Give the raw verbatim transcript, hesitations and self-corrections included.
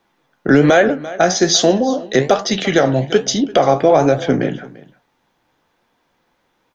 Le mâle, assez sombre, est particulièrement petit par rapport à la femelle.